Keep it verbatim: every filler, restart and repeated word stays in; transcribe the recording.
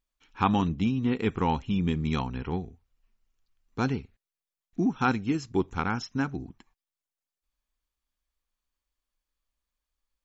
همان دین ابراهیم میانه رو. بله، او هرگز بت پرست نبود.